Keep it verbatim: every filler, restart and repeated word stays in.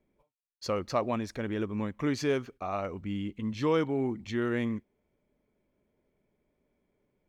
So type one is going to be a little bit more inclusive. Uh, it will be enjoyable during